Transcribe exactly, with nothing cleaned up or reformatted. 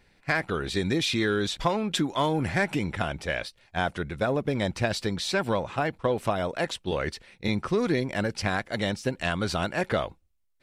Hackers in this year's Pwn to Own hacking contest after developing and testing several high-profile exploits, including an attack against an Amazon Echo.